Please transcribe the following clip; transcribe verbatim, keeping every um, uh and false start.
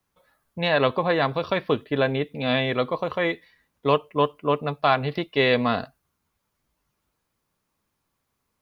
เนี่ยเราก็พยายามค่อยๆฝึกทีละนิดไงเราก็ค่อยๆลดลดลดน้ำตาลให้พี่เกมอ่ะ